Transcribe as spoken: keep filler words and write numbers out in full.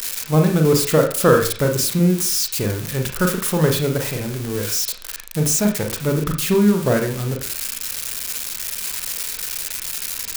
Von Neumann was struck first by the smooth skin and perfect formation of the hand and wrist, and second by the peculiar writing on the